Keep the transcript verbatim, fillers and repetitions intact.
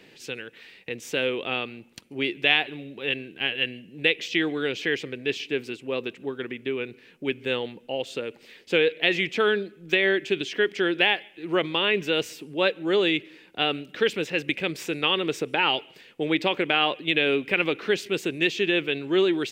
Center. And so um, we that and, and and next year we're going to share some initiatives as well that we're going to be doing with them also. So as you turn there to the scripture, that reminds us what really um, Christmas has become synonymous about when we talk about, you know, kind of a Christmas initiative and really